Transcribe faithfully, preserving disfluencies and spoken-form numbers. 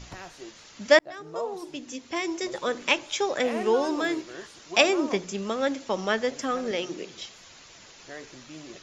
The number will be dependent on actual enrollment and the demand for mother tongue language. Very convenient.